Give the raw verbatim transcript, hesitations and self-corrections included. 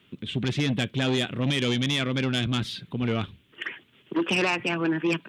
su presidenta Claudia Romero. Bienvenida, Romero, una vez más. ¿Cómo le va? Muchas gracias, buenos días.